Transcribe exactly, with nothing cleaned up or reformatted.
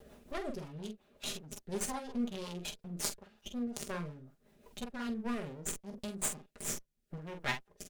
One day, she was busily engaged in scratching the soil to find worms and insects for her breakfast.